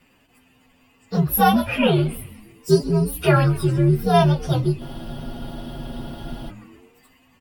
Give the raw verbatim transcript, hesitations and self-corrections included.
Insert cruise. Jeepney's going to Louisiana, Kimby.